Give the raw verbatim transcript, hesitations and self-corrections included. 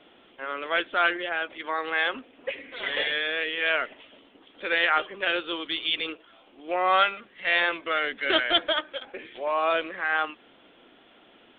And on the right side we have Yvonne Lamb. Yeah, yeah. Today our competitors will be eating one hamburger. One ham.